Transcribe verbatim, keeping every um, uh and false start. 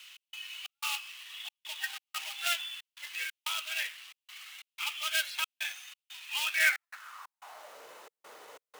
আপনাদের সামনে আমাদের